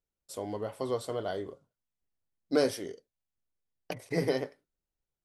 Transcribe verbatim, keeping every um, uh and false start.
بس هم بيحفظوا أسامي لعيبة. ماشي.